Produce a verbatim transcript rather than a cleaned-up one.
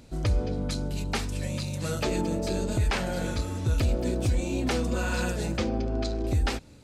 Keep the dream alive. Give it to the